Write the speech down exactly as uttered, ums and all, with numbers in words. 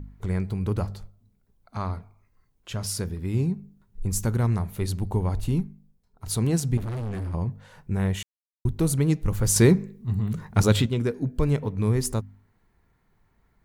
klientům dodat. A čas se vyvíjí, Instagram nám facebookovatí a co mě zbývá jiného, než buď to změnit profesi mm-hmm. a začít někde úplně od nuly stát